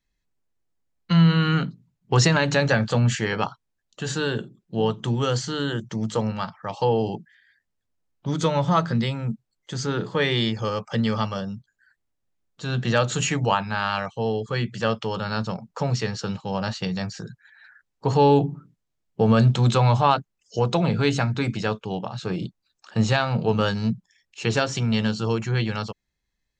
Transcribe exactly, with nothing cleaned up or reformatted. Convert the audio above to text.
嗯，我先来讲讲中学吧，就是我读的是读中嘛，然后读中的话，肯定就是会和朋友他们就是比较出去玩啊，然后会比较多的那种空闲生活那些这样子。过后我们读中的话，活动也会相对比较多吧，所以很像我们学校新年的时候就会有那种。